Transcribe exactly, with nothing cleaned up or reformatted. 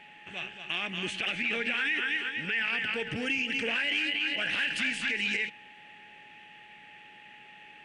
आप मुस्ताफी हो जाएं, मैं आपको पूरी इंक्वायरी और हर चीज के लिए